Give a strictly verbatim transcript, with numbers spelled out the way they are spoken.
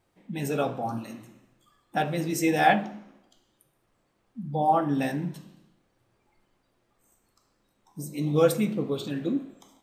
measure of bond length. That means we say that bond length is inversely proportional to